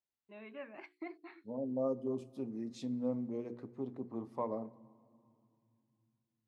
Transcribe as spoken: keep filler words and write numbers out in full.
Öyle mi? Vallahi coşturdu. İçimden böyle kıpır kıpır falan.